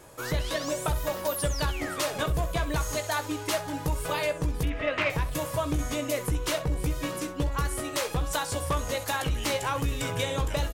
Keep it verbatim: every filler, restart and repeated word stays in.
Chercher moi pas trop coach j'aime qu'à trouver. Dans fond qu'aime la prête habiter pour nous frère pour vivre. Avec une famille bien éduquée pour vivre petite nous assurer. Comme ça, son femme de qualité, ah oui, il gagne un bel